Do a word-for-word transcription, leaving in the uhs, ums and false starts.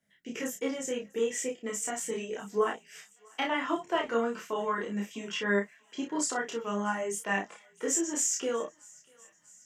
because it is a basic necessity of life. And I hope that going forward in the future, people start to realize that this is a skill